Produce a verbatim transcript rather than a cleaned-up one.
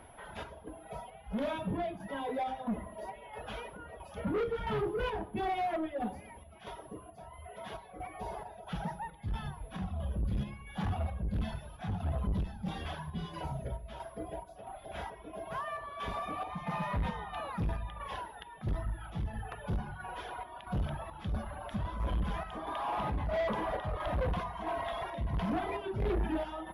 We're on breaks now, y'all. We gotta wreck that area.